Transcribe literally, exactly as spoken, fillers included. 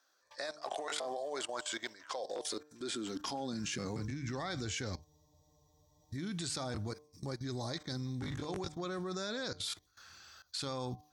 And, of course, I always want you to give me a call. So this is a call-in show, and you drive the show. You decide what, what you like, and we go with whatever that is. So